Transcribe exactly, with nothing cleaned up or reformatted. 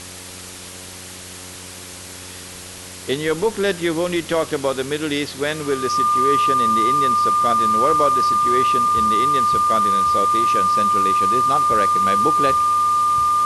In your booklet, you've only talked about the Middle East. When will the situation in the Indian subcontinent? What about the situation in the Indian subcontinent, South Asia and Central Asia? This is not correct in my booklet.